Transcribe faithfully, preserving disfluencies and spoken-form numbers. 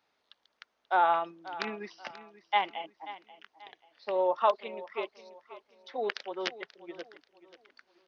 um, use, and, and, and, and, and. So how can you create tools for those different users?